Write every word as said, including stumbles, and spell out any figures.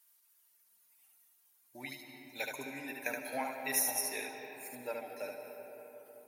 Oui, la commune est un point essentiel, fondamental.